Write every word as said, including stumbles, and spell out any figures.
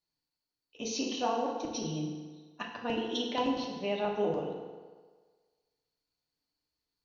Es i draw at y dyn, ac mae ugain llyfr ar ôl.